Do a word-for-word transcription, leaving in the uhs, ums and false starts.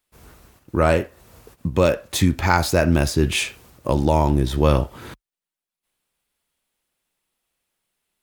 right? But to pass that message along as well.